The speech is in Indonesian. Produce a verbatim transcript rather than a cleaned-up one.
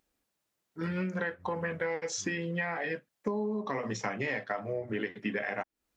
Mmm, rekomendasinya itu kalau misalnya ya kamu milih di daerah